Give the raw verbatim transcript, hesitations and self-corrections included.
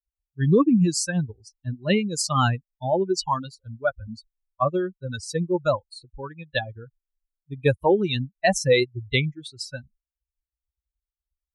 Removing his sandals and laying aside all of his harness and weapons other than a single belt supporting a dagger, the Gatholian essayed the dangerous ascent.